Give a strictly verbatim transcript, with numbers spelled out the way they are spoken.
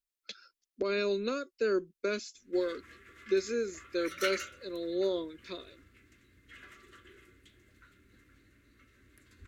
While not their best work, this is their best in a long time.